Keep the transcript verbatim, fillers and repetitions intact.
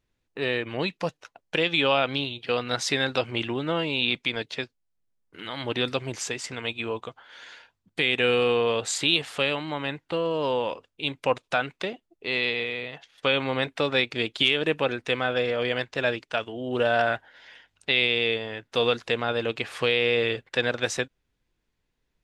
Eh, muy post previo a mí. Yo nací en el dos mil uno y Pinochet no murió el dos mil seis, si no me equivoco. Pero sí, fue un momento importante. Eh, fue un momento de, de quiebre por el tema de, obviamente, la dictadura, eh, todo el tema de lo que fue tener de ser.